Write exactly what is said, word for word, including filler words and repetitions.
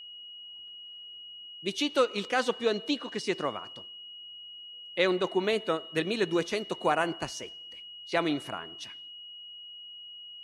Vi cito il caso più antico che si è trovato. È un documento del milleduecentoquarantasette. Siamo in Francia.